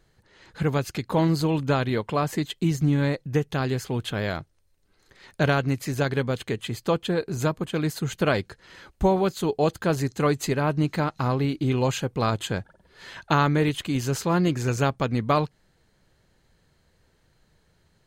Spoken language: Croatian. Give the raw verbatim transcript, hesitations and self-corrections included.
Hrvatski konzul Dario Klasić iznio je detalje slučaja. Radnici Zagrebačke čistoće započeli su štrajk. Povod su otkazi trojci radnika, ali i loše plaće. A američki izaslanik za Zapadni Balkan